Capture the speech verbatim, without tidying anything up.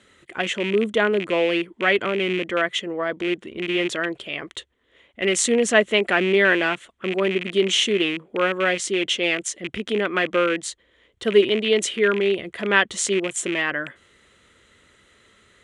I shall move down the gully, right on in the direction where I believe the Indians are encamped. And as soon as I think I'm near enough, I'm going to begin shooting wherever I see a chance and picking up my birds till the Indians hear me and come out to see what's the matter.